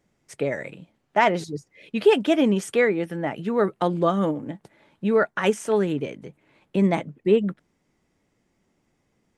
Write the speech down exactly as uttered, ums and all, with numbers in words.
scary. That is just, you can't get any scarier than that. You were alone. You were isolated in that big